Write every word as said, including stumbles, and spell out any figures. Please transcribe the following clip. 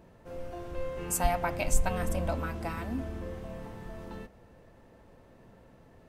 Saya pakai setengah sendok makan.